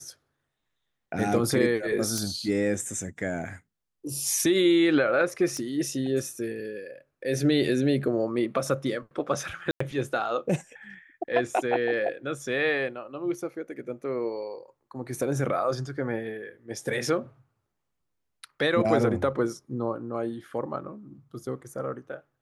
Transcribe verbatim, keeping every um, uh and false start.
Ah, ok, te la pasas en Entonces, fiestas acá. sí, la verdad es que sí, sí, este, es mi, es mi, como mi pasatiempo, pasarme el enfiestado. Este, no sé, no, no me gusta, fíjate que tanto como que estar encerrado, siento que me, me estreso, pero pues Claro. ahorita pues no, no hay forma, ¿no? Pues tengo que estar ahorita.